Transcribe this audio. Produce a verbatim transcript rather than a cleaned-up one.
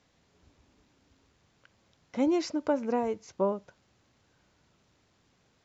конечно поздравить спот